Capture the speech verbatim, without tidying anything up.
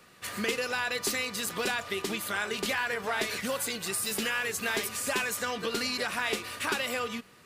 Made a lot of changes, but I think we finally got it right. Your team just is not as nice. Dollars don't believe the hype. How the hell you